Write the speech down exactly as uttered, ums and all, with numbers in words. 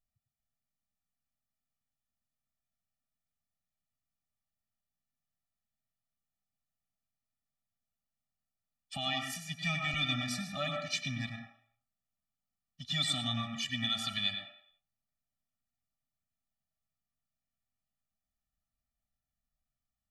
Faizsiz iki ay geri ödemesiz aylık üç bin lira. iki yıl sonranın üç bin lirası bile.